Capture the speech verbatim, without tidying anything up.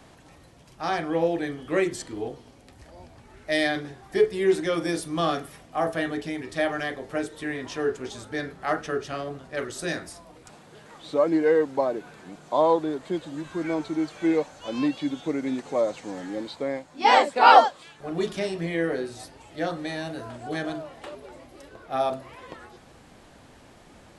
I enrolled in grade school, and fifty years ago this month, our family came to Tabernacle Presbyterian Church, which has been our church home ever since. So I need everybody, all the attention you putting onto this field, I need you to put it in your classroom. You understand? Yes, Coach! When we came here as young men and women, um,